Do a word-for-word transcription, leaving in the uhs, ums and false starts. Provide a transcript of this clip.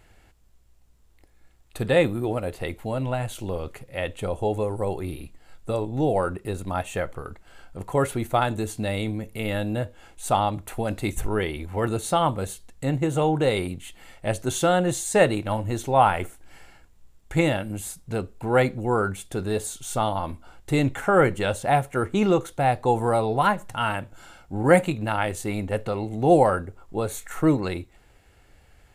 Today we want to take one last look at Jehovah Ro'i. The Lord is my shepherd. Of course, we find this name in Psalm twenty-three, where the psalmist, in his old age, as the sun is setting on his life, pens the great words to this psalm to encourage us after he looks back over a lifetime recognizing that the Lord was truly